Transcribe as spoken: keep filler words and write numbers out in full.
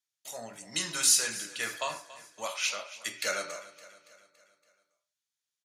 prend les mines de sel de Khewra, Ouarcha et Calabar.